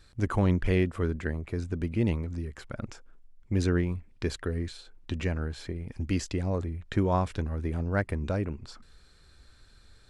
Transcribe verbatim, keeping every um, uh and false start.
The coin paid for the drink is the beginning of the expense. Misery, disgrace, degeneracy, and bestiality too often are the unreckoned items.